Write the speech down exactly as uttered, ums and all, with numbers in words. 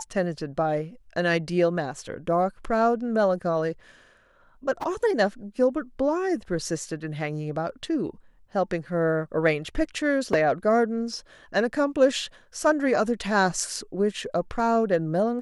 tenanted by an ideal master, dark, proud, and melancholy. But oddly enough, Gilbert Blythe persisted in hanging about too, helping her arrange pictures, lay out gardens, and accomplish sundry other tasks which a proud and melancholy